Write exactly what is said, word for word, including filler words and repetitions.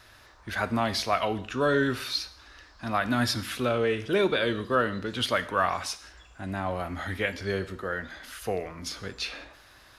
We've had nice like old droves and like nice and flowy, a little bit overgrown, but just like grass. And now um, we're getting to the overgrown fawns, which